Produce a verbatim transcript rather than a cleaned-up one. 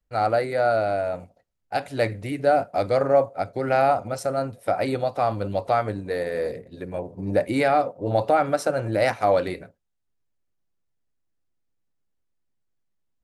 عليا أكلة جديدة أجرب أكلها مثلا في أي مطعم من المطاعم اللي, اللي مو- نلاقيها، ومطاعم مثلا نلاقيها حوالينا.